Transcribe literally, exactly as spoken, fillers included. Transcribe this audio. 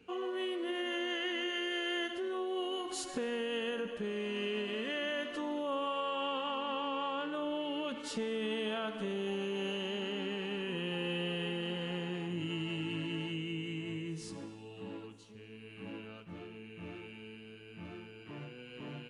Vine lux perpetua lucea Deis.